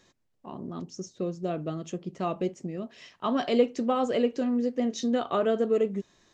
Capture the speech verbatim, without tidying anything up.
Anlamsız sözler bana çok hitap etmiyor. Ama elektro bazı elektronik müziklerin içinde arada böyle